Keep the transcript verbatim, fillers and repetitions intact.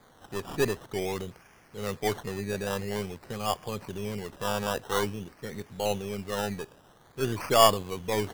It should have scored, and then unfortunately we go down here and we cannot punch it in. We're trying like crazy, just can't get the ball in the end zone. But there's a shot of, of both